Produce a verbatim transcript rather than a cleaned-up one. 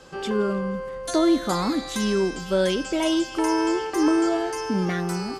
Trường tôi khó chịu với Pleiku mưa nắng.